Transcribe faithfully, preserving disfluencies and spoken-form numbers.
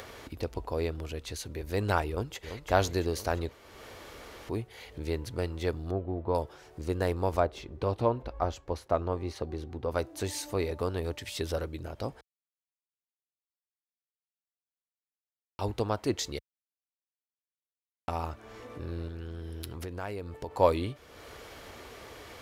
I te pokoje możecie sobie wynająć. Każdy dostanie swój, więc będzie mógł go wynajmować dotąd, aż postanowi sobie zbudować coś swojego, no i oczywiście zarobi na to. Automatycznie. A mm, wynajem pokoi